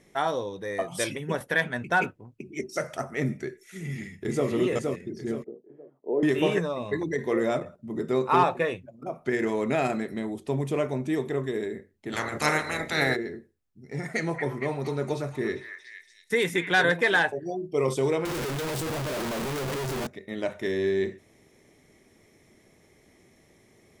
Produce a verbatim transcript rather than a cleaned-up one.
estado de, Ah, del sí, mismo estrés mental, pues. exactamente. Es Sí, absoluta, es es que, es- obsesión. Oye, sí, Jorge, tengo no. que colgar porque tengo, tengo Ah, ok. pero nada, me, me gustó mucho hablar contigo. Creo que, que lamentablemente hemos confirmado un montón de cosas que Sí, sí, claro, es que tenemos en las, común, pero seguramente tendremos otras algunas otras en las que, en las que